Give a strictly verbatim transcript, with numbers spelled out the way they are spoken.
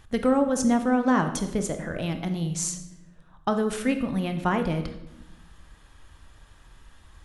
The girl was never allowed to visit her Aunt Annice, although frequently invited.